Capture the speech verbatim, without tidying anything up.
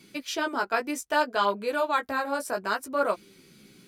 पेक्षा म्हाका दिसता गांवगिरो वाठार हो सदांच बरो.